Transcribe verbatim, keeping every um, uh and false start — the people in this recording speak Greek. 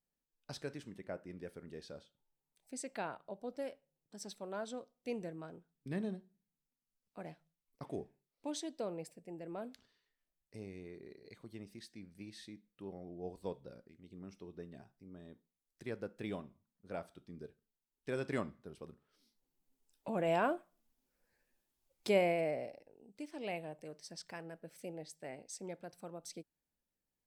ας κρατήσουμε και κάτι ενδιαφέρον για εσάς. Φυσικά. Οπότε θα σας φωνάζω Tinderman. Ναι, ναι, ναι. Ωραία. Ακούω. Πόσο ετών είστε, Tinderman? Ε, έχω γεννηθεί στη Δύση του ογδόντα. Είμαι γεννημένος το ογδόντα εννιά. Είμαι τριάντα τρία, γράφει το Tinder. τριάντα τρία, τέλος πάντων. Ωραία. Και τι θα λέγατε ότι σας κάνει να απευθύνεστε σε μια πλατφόρμα ψυχικής?